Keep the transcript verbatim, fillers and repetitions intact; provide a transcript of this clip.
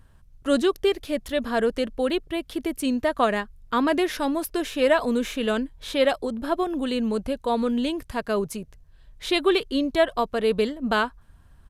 প্রযুক্তির ক্ষেত্রে ভারতের পরিপ্রেক্ষিতে চিন্তা করা, আমাদের সমস্ত সেরা অনুশীলন, সেরা উদ্ভাবনগুলির মধ্যে কমন লিঙ্ক থাকা উচিত, সেগুলি ইন্টারঅপারেবল বা